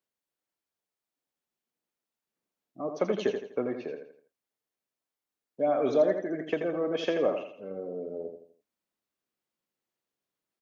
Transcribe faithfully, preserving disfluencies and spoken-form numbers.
A, tabii ki, tabii ki. Ya, özellikle ülkede böyle şey var, eee